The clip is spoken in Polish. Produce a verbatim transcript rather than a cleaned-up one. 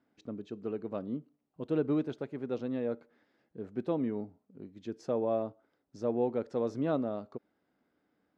tam być oddelegowani. O tyle były też takie wydarzenia jak w Bytomiu, gdzie cała załoga, cała zmiana